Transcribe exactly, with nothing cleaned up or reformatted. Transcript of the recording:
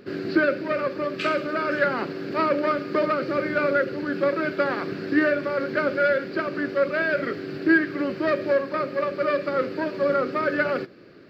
Se fue a la frontal del área, aguantó la salida de Zubizarreta y el marcaje del Chapi Ferrer y cruzó por bajo la pelota al fondo de las mallas.